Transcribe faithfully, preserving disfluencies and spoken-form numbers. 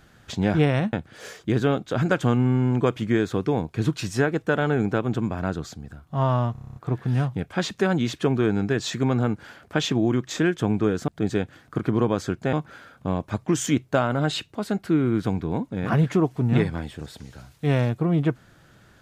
것이냐. 예. 예전 한 달 전과 비교해서도 계속 지지하겠다라는 응답은 좀 많아졌습니다. 아, 그렇군요. 예, 팔십 대 한 이십 정도였는데 지금은 한 팔십오, 육, 칠 정도에서 또 이제 그렇게 물어봤을 때 어, 바꿀 수 있다는 한 십 퍼센트 정도. 예. 많이 줄었군요. 예, 많이 줄었습니다. 예, 그럼 이제